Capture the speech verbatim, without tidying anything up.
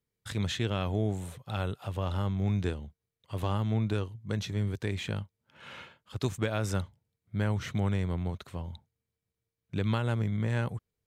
עם השיר האהוב על אברהם מונדר. אברהם מונדר, בן שבעים ותשע, חטוף בעזה, מאה ושמונה יממות כבר. למעלה ממאה